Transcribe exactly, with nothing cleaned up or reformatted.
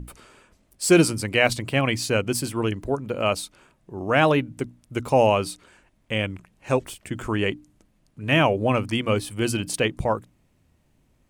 citizens in Gaston County said this is really important to us, rallied the, the cause, and helped to create now one of the most visited state parks